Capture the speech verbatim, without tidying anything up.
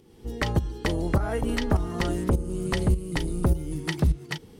providing money.